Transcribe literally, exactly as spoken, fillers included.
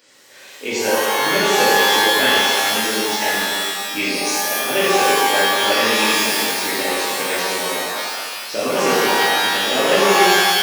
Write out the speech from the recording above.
is that I'm going to search for about one hundred ten units there. I'm going to search for like any unit in three days for the rest of my life. So I'm going to